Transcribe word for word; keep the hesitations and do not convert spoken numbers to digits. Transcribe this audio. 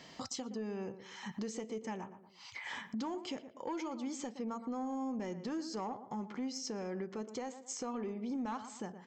sortir de, de cet état-là. Donc aujourd'hui, ça fait maintenant bah, deux ans. En plus, euh, le podcast sort le huit mars.